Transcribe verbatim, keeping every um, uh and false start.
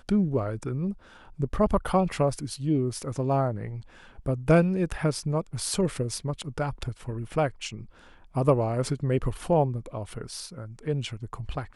do widen, the proper contrast is used as a lining, but then it has not a surface much adapted for reflection. Otherwise it may perform that office and injure the complexion.